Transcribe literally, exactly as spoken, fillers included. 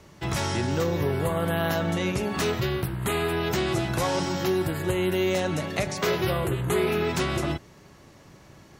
You know the one I mean. According to this lady and the experts all agree.